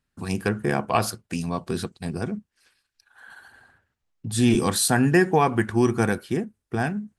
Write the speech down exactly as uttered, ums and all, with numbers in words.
वहीं करके आप आ सकती हैं वापस अपने घर। जी, और संडे को आप बिठूर का रखिए प्लान।